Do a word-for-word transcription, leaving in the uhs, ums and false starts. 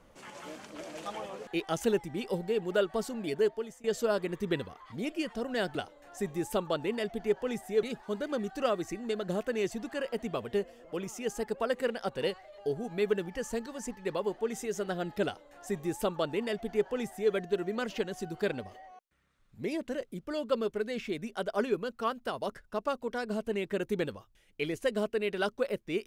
ඒ අසල තිබී ඔහුගේ මුදල් පසුම්බියද පොලිසිය සොයාගෙන තිබෙනවා. මියගිය තරුණයාගලා සිද්ධිය සම්බන්ධයෙන් එල්පිටිය පොලිසියේ හොඳම මිතුරා විසින් මෙම ඝාතනය සිදු කර ඇති බවට පොලිසිය සැක පළ කරන අතර ඔහු මෙවන විට සැඟව සිටින බව පොලිසිය සඳහන් කළා. සිද්ධිය සම්බන්ධයෙන් එල්පිටිය පොලිසිය වැඩිදුර විමර්ශන සිදු කරනවා. මේ අතර ඉපලෝගම ප්‍රදේශයේදී අද අලුයම කාන්තාවක් කපා කොටා ඝාතනය කර තිබෙනවා. එලෙස ඝාතනයට ලක්ව ඇත්තේ